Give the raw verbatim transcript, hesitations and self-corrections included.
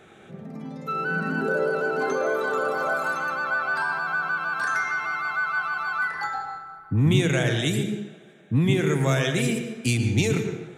Мирали, Мирвали и Мир